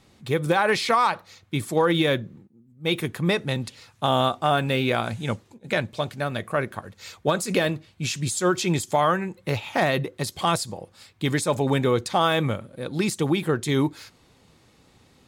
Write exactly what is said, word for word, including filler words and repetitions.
give that a shot before you make a commitment uh, on a, uh, you know, again, plunking down that credit card. Once again, you should be searching as far ahead as possible. Give yourself a window of time, uh, at least a week or two.